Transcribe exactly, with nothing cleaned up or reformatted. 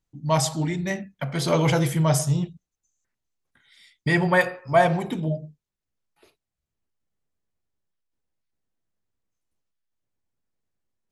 masculino, né? A pessoa gosta de filme assim, mesmo, mas, mas é muito bom.